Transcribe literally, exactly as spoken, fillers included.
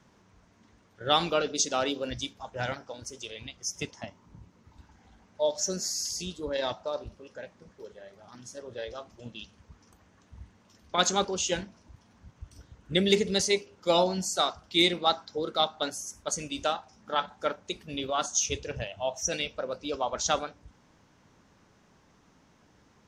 रामगढ़ विषधारी वन्यजीव अभयारण्य कौन से जिले में स्थित है? ऑप्शन सी जो है आपका बिल्कुल करेक्ट हो जाएगा, आंसर हो जाएगा बूंदी। पांचवा क्वेश्चन, निम्नलिखित में से कौन सा केर व थोर का पसंदीदा प्राकृतिक निवास क्षेत्र है? ऑप्शन ए पर्वतीय वावर्षा वन,